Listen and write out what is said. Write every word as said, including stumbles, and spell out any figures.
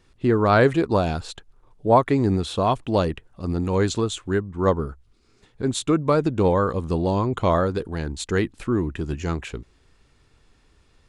He arrived at last, walking in the soft light on the noiseless ribbed rubber, and stood by the door of the long car that ran straight through to the junction.